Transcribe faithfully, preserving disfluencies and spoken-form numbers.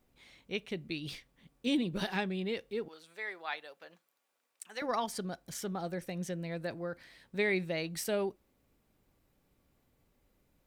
It could be anybody. I mean, it, it was very wide open. There were also some, some other things in there that were very vague. So